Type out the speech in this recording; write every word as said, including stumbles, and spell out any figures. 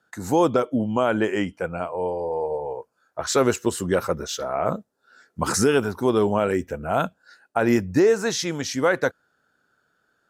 כבוד האומה לאיתנה, או עכשיו יש פה סוגיה חדשה, מחזרת את כבוד האומה לאיתנה, על ידי זה שהיא משיבה את